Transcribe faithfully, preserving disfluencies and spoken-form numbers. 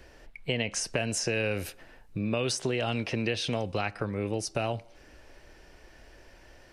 inexpensive, mostly unconditional black removal spell.